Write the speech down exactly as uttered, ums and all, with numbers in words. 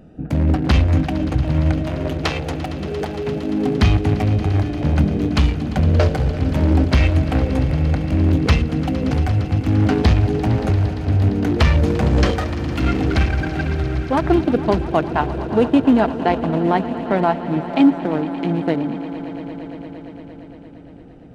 Welcome to the Pulse Podcast. We're keeping you up to date on the latest pro-life news and stories in New Zealand.